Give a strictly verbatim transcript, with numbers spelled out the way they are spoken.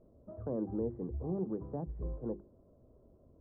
transmission and reception can